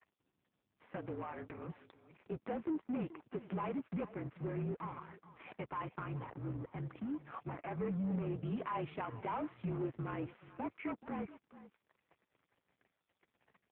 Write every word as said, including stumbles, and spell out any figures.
said the water ghost. It doesn't make the slightest difference where you are. If I find that room empty, wherever you may be, I shall douse you with my spectral presence.